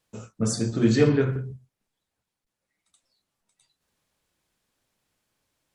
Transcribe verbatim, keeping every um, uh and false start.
на Святую Землю.